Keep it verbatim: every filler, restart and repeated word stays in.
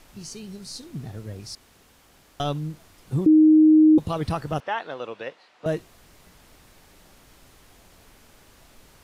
Be seeing him soon at a race. Um, who we'll probably talk about that in a little bit, but